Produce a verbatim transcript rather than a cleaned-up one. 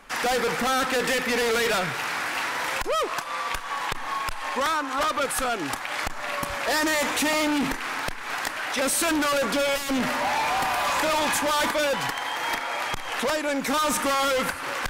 David Parker, Deputy Leader. Woo. Grant Robertson, Annette King, Jacinda Ardern, Phil Twyford, Clayton Cosgrove,